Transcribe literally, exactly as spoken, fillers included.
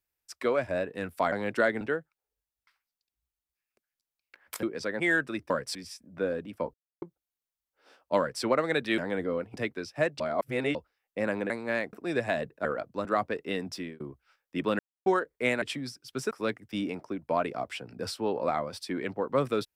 let's go ahead and fire. I'm going to drag under. As I can hear, delete. All right, so the default. All right, so what I'm going to do, I'm going to go and take this head off, and I'm going to leave the head, or uh, blend, drop it into the Blender import, and I choose specifically the include body option. This will allow us to import both of those